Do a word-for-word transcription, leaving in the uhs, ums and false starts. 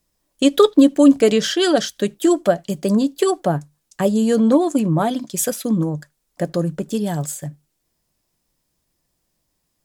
И тут Непунька решила, что Тюпа – это не Тюпа, а ее новый маленький сосунок, который потерялся.